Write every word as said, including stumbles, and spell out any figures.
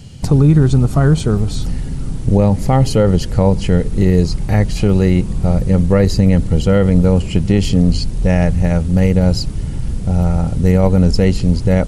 To leaders in the fire service? Well, fire service culture is actually uh, embracing and preserving those traditions that have made us uh, the organizations that